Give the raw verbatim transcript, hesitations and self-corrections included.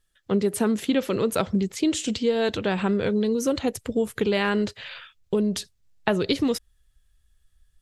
Und jetzt haben viele von uns auch Medizin studiert oder haben irgendeinen Gesundheitsberuf gelernt. Und also ich muss